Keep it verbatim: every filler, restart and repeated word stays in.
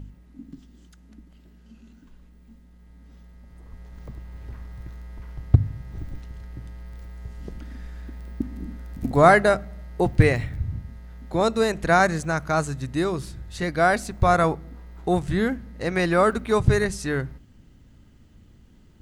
Guarda o pé. Quando entrares na casa de Deus, chegar-se para ouvir é melhor do que oferecer.